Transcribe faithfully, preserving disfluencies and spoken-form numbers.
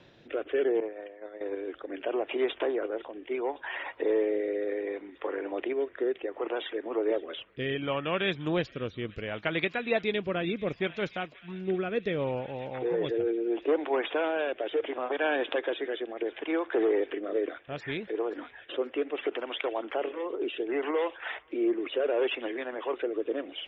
Un placer eh, comentar la fiesta y hablar contigo eh, por el motivo que te acuerdas de Muro de Aguas. El honor es nuestro siempre. Alcalde, ¿qué tal día tiene por allí? Por cierto, ¿está nubladete o, o cómo está? El, el tiempo está, pasé primavera, está casi casi más de frío que de primavera. ¿Ah, sí? Pero bueno, son tiempos que tenemos que aguantarlo y seguirlo y luchar a ver si nos viene mejor que lo que tenemos.